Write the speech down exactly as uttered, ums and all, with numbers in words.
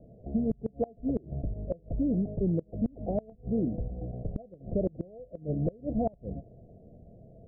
He is just like you, a student in the Q I S D. Heaven set a goal and then made it happen.